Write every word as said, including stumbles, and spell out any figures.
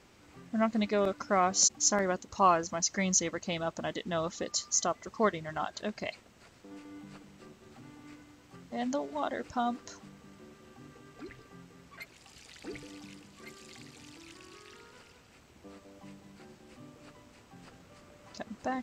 We're not going to go across. Sorry about the pause. My screensaver came up and I didn't know if it stopped recording or not. Okay. And the water pump. Come back